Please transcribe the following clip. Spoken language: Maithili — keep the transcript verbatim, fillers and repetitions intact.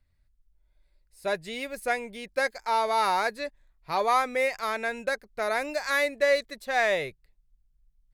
सजीव सङ्गीतक आवाज हवामे आनन्दक तरङ्ग आनि दैत छैक।